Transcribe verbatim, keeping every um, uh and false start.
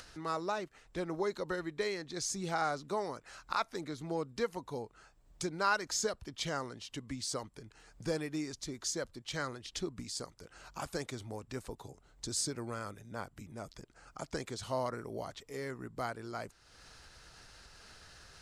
in my life than to wake up every day and just see how it's going. I think it's more difficult to not accept the challenge to be something than it is to accept the challenge to be something. I think it's more difficult to sit around and not be nothing. I think it's harder to watch everybody's life